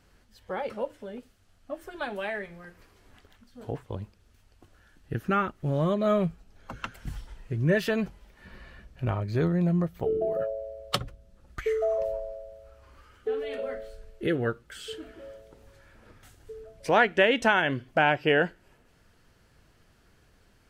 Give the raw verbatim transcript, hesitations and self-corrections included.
It's bright, hopefully. Hopefully my wiring worked. Hopefully. If not, well, I don't know. Ignition and auxiliary number four. Tell me it works. It works. It's like daytime back here.